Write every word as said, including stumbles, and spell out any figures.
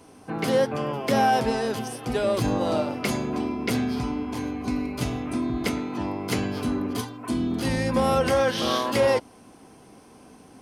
Питами в стекла. Ты можешь лечь